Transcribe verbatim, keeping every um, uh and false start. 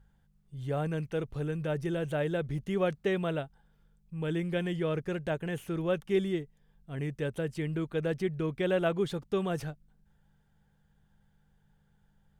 यानंतर फलंदाजीला जायला भीती वाटतेय मला. मलिंगाने यॉर्कर टाकण्यास सुरुवात केलीये आणि त्याचा चेंडू कदाचित डोक्याला लागू शकतो माझ्या.